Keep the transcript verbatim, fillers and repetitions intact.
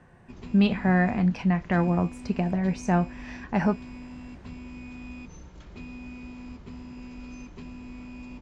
meet her and connect our worlds together. So I hope